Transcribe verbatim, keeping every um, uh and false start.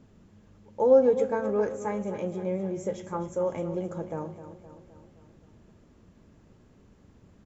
Old Yio Chu Kang Road Science and Engineering Research Council and Link Hotel